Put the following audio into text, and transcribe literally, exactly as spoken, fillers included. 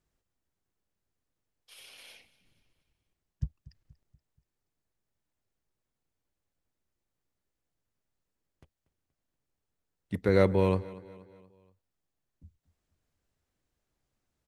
E pegar a bola.